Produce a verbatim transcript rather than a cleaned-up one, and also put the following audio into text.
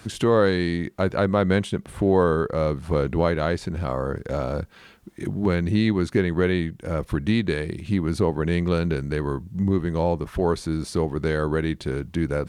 story, I, I, I mentioned it before, of uh, Dwight Eisenhower. Uh, when he was getting ready uh, for D-Day, he was over in England, and they were moving all the forces over there ready to do that